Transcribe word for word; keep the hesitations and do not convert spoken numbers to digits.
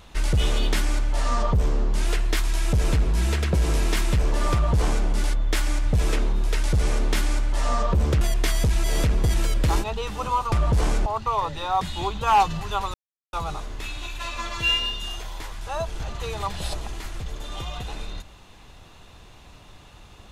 এই পরিমাণ অটো দেয়া বইলা বোঝানো যাবে না। গেলাম